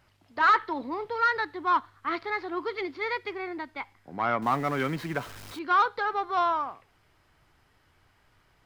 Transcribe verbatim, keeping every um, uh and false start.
だって本当なんだってば。明日の朝ろくじに連れてってくれるんだって。お前は漫画の読みすぎだ。違うってよ、パパ。